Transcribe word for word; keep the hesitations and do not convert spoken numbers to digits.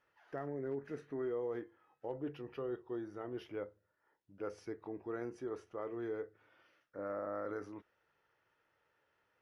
Tamo ne učestvuje ovaj običan čovjek koji zamišlja da se konkurencija ostvaruje rezultat